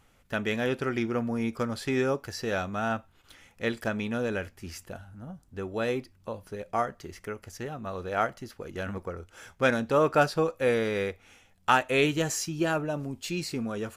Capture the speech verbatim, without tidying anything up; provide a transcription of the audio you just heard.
También hay otro libro muy conocido que se llama El camino del artista, ¿no? The Way of the Artist, creo que se llama, o The Artist Way, ya no me acuerdo. Bueno, en todo caso, eh, a ella sí habla muchísimo, ella